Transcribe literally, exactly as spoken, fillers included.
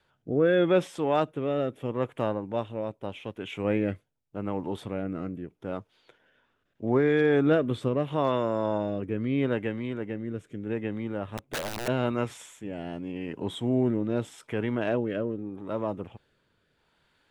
وبس، وقعدت بقى اتفرجت على البحر وقعدت على الشاطئ شوية، انا والاسرة يعني عندي وبتاع. ولا بصراحة جميلة جميلة جميلة، اسكندرية جميلة، حتى أهلها ناس يعني أصول وناس كريمة قوي قوي لأبعد الحدود.